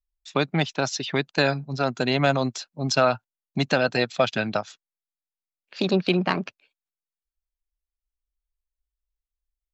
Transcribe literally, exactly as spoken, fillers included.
Freut mich, dass ich heute unser Unternehmen und unser Mitarbeiter-App vorstellen darf. Vielen, vielen Dank.